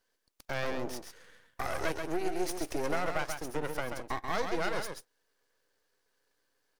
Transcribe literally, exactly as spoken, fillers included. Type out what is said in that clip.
And uh, like realistically, a lot of Aston Villa fans, I, I'll be honest,